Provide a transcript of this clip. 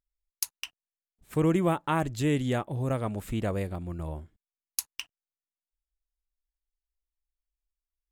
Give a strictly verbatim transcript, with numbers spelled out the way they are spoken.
Bũrũri wa Algeria ũhũraga mũbira wega mũno.